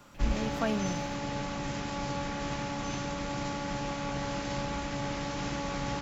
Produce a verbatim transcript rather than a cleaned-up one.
ไม่ค่อยมี